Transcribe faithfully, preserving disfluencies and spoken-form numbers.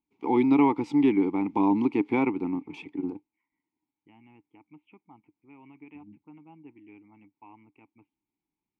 oyunlara bakasım geliyor. Ben bağımlılık yapıyor harbiden o, o şekilde. Yani evet yapması çok mantıklı ve ona göre yaptıklarını ben de biliyorum. Hani bağımlılık yapması